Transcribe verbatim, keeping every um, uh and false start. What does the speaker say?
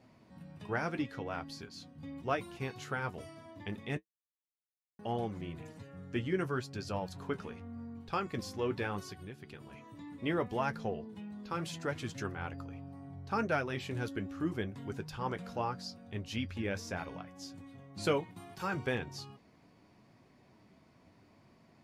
Gravity collapses, light can't travel, and end all meaning. The universe dissolves quickly. Time can slow down significantly. Near a black hole, time stretches dramatically. Time dilation has been proven with atomic clocks and G P S satellites. So, time bends.